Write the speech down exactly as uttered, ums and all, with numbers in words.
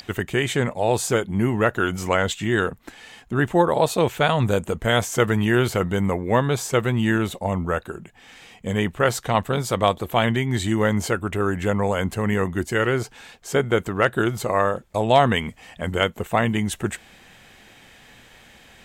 Certification all set new records last year. The report also found that the past seven years have been the warmest seven years on record. In a press conference about the findings, U N Secretary General Antonio Guterres said that the records are alarming and that the findings portray